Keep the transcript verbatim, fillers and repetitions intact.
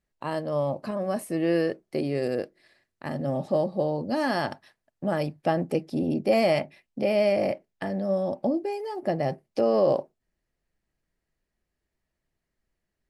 あの緩和するっていうあの方法が、まあ、一般的で、で、あの欧米なんかだと、